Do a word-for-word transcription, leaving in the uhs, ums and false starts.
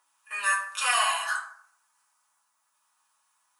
Le Caire.